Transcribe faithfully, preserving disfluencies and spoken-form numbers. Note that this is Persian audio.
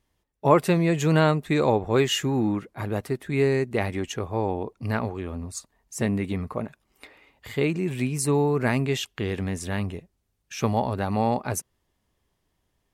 آرتمیا جونم توی آبهای شور، البته توی دریاچه ها نه اقیانوس، زندگی میکنه. خیلی ریز و رنگش قرمز رنگه. شما آدما از